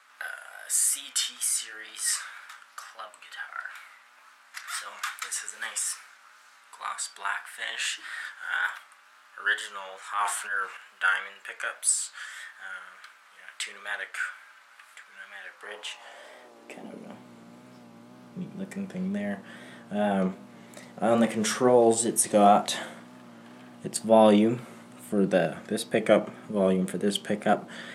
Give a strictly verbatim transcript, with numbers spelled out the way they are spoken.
uh, C T series club guitar. So this is a nice gloss black finish. Uh, original Hofner diamond pickups. Uh, you know, two pneumatic, two pneumatic bridge. Kind of a neat looking thing there. Um, on the controls, it's got its volume for the this pickup, volume for this pickup,